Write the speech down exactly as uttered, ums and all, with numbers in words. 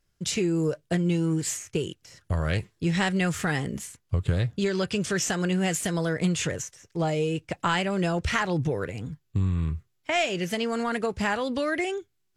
to a new state. All right. You have no friends. Okay. You're looking for someone who has similar interests, like, I don't know, paddle boarding. Mm. Hey, does anyone want to go paddle boarding?